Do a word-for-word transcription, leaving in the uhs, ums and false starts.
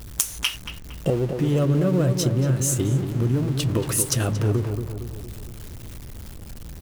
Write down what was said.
Obupiira buna bwa kinyaatsi buri omu kibokisi kya buru.